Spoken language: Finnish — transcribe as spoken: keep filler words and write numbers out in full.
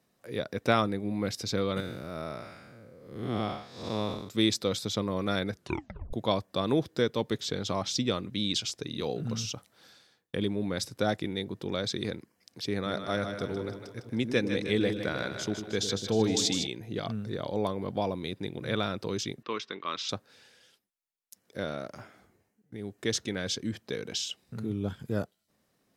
ja, ja tää on niinku mun mielestä sellainen, ää, viisitoista sanoo näin, että kuka ottaa nuhteet opikseen saa sijan viisasten joukossa. Mm. Eli mun mielestä tääkin niinku tulee siihen, siihen ajatteluun, että, että miten me eletään suhteessa toisiin ja, mm. ja ollaanko me valmiit niinku elämään toisiin, toisten kanssa ää, niinku keskinäisessä yhteydessä. Kyllä, ja